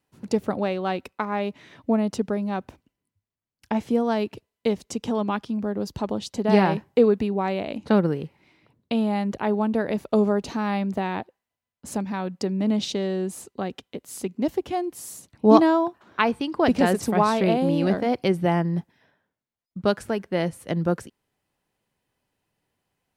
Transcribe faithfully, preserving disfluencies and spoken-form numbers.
different way. Like I wanted to bring up, I feel like if To Kill a Mockingbird was published today, yeah. it would be Y A. Totally. And I wonder if over time that somehow diminishes like its significance, well, you know? I think what because does frustrate Y A me or... with it is then books like this and books